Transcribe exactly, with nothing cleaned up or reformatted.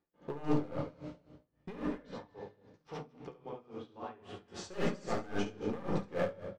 Well, here, for example, from the, one of those lives of the saints I mentioned a moment ago,